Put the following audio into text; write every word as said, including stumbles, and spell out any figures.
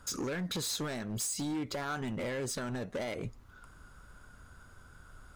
Learn to swim. See you down in Arizona Bay.